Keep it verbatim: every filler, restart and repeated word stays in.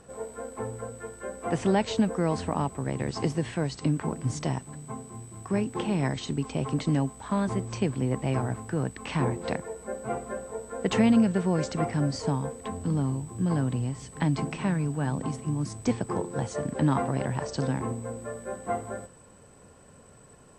The selection of girls for operators is the first important step. Great care should be taken to know positively that they are of good character. The training of the voice to become soft, low, melodious, and to carry well is the most difficult lesson an operator has to learn.